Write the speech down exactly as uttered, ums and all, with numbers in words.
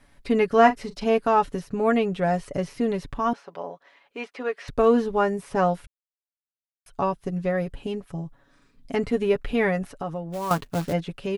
To neglect to take off this morning dress as soon as possible is to expose oneself, often very painful, and to the appearance of a want of education.